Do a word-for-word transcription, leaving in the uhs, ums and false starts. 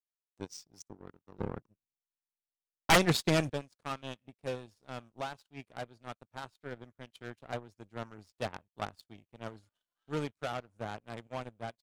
This is the word of the Lord. I understand Ben's comment because um, last week I was not the pastor of Imprint Church. I was the drummer's dad last week, and I was really proud of that, and I wanted that to